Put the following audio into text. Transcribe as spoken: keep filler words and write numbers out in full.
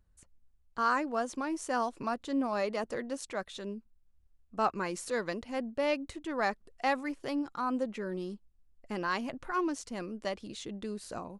I was myself much annoyed at their destruction, but my servant had begged to direct everything on the journey, and I had promised him that he should do so.